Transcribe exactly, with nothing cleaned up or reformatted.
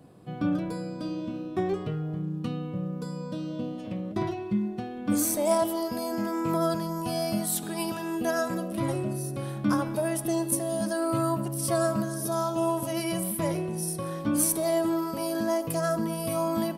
It's seven in the morning, yeah, you're screaming down the place. I burst into the room, pajamas all over your face. You stare at me like I'm the only